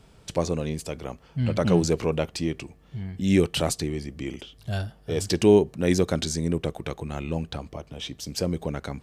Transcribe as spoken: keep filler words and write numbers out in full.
person on Instagram mm. nataka mm. uze product yetu hiyo mm. trust haiwezi build yeah, yeah. Steto na hizo countries zingine utakuta kuna long term partnerships. Msame kwa na